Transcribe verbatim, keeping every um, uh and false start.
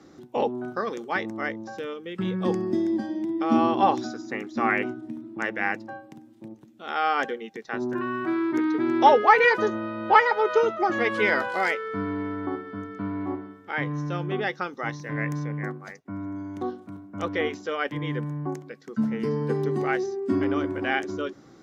Oh, pearly white. Alright, so maybe... Oh. Uh, oh, it's the same. Sorry. My bad. Uh, I don't need to touch them. Oh, why do I have to... Why have a toothbrush right here? Alright. Alright, so maybe I can't brush that, right? So never mind. Okay, so I do need the, the toothpaste, the toothbrush. I know it for that. So